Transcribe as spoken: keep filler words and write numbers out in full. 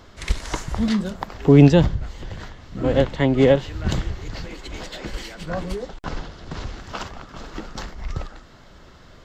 पुगिन्छ ल thank you यार